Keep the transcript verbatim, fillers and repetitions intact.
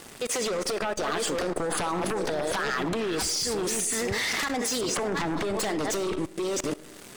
这次由最高检察署跟国防部的法律事务司，他们自己共同编撰的这一